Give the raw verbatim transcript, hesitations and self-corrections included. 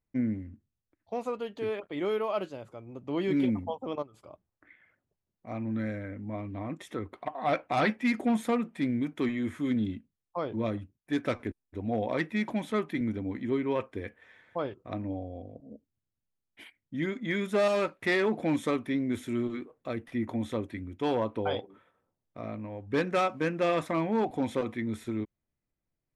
うん。コンサルといって、やっぱいろいろあるじゃないですか。どういう系のコンうん。サルなんですか？あのね、まあ、なんて言ったら、あ アイティー コンサルティングというふうにはい。は言ってたけども、アイティー コンサルティングでもいろいろあって、はい。あの、ユ、ユーザー系をコンサルティングする アイティー コンサルティングと、あと、はい。あの、ベンダー、ベンダーさんをコンサルティングする